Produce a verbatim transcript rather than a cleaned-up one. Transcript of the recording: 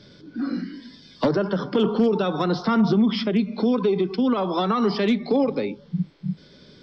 او دلته خپل کور د افغانستان زموږ شریک کور دی، د ټولو افغانانو شریک کور دی.